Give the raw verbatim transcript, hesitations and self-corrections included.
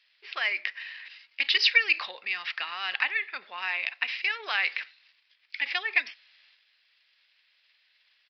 like, it just really caught me off guard. I don't know why. I feel like, I feel like I'm